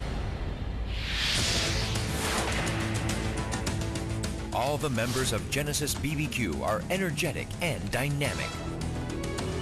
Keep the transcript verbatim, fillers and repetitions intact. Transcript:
All the members of Genesis B B Q are energetic and dynamic.